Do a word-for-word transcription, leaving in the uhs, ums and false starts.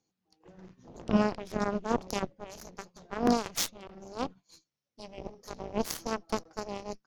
Mu ijambo rya Perezida Kagame yashimiye ibitaro bishya by'Akarere ka